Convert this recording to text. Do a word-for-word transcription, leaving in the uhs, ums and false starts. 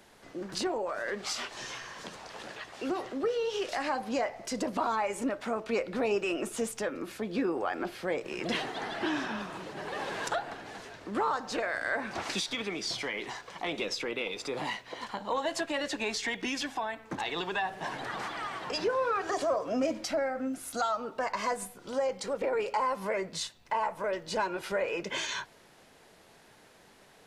George, look, we have yet to devise an appropriate grading system for you, I'm afraid. Roger. Just give it to me straight. I didn't get straight A's, did I? Oh, that's okay, that's okay. Straight B's are fine. I can live with that. Your little midterm slump has led to a very average, average, I'm afraid.